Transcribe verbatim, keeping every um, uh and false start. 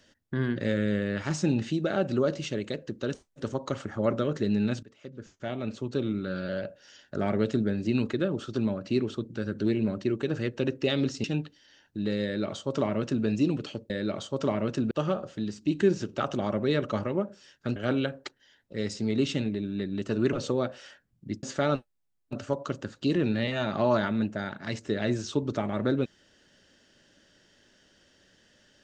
امم. آه، حاسس ان في بقى دلوقتي شركات ابتدت تفكر في الحوار دوت، لان الناس بتحب فعلا صوت ال- آه، العربيات البنزين وكده، وصوت المواتير وصوت تدوير المواتير وكده. فهي ابتدت تعمل سيشن لاصوات العربيات البنزين، وبتحط آه، لاصوات العربيات اللي بتحطها في السبيكرز بتاعت العربيه الكهرباء. فانت شغال لك سيميليشن لتدوير. بس هو بيتس فعلا تفكر تفكير ان هي اه يا عم انت عايز ت- عايز الصوت بتاع العربيه